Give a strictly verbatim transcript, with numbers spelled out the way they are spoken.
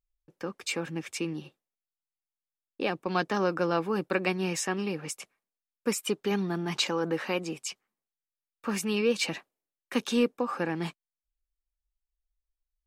поток черных теней. Я помотала головой, прогоняя сонливость. Постепенно начало доходить. Поздний вечер. Какие похороны?